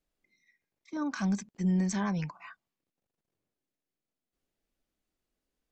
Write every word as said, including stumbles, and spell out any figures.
수영 강습 듣는 사람인 거야.